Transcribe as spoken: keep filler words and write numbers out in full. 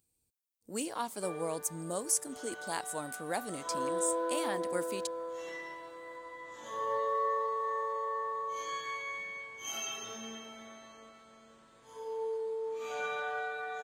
We offer the world's most complete platform for revenue teams, and we're featured.